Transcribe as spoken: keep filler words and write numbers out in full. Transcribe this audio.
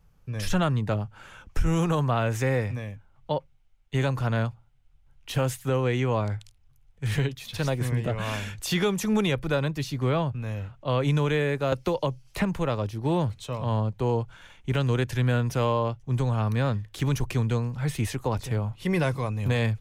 네. 추천합니다. 브루노 마스의 네. 어 예감 가나요? Just the way you are를 추천하겠습니다. 지금 충분히 예쁘다는 뜻이고요. 네. 어, 이 노래가 또 업 템포라 가지고 어, 또 이런 노래 들으면서 운동을 하면 기분 좋게 운동할 수 있을 것 같아요. 힘이 날 것 같네요. 네.